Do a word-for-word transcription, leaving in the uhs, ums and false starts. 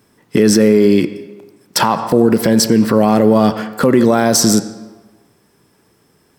is a top four defenseman for Ottawa. Cody Glass is a